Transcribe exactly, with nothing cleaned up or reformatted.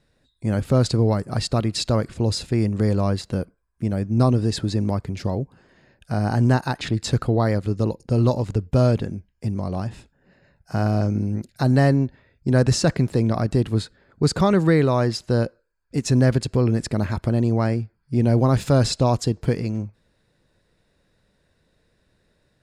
You know, first of all, I, I studied Stoic philosophy and realised that, you know, none of this was in my control. Uh, and that actually took away of the, the, the lot of the burden in my life. Um, and then, you know, the second thing that I did was, was kind of realise that it's inevitable and it's going to happen anyway. You know, when I first started putting